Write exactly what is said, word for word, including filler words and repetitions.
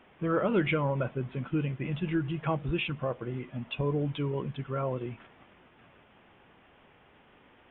There are other general methods including the integer decomposition property and total dual integrality.